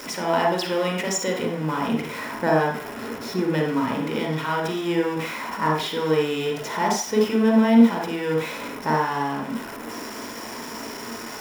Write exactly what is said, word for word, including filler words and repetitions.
So I was really interested in mind, the human mind, and how do you actually test the human mind? How do you um,